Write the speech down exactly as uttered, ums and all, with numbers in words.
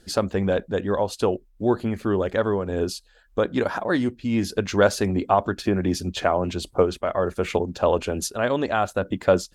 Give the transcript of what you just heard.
something that that you're all still working through like everyone is. But, you know, how are U Ps addressing the opportunities and challenges posed by artificial intelligence? And I only ask that because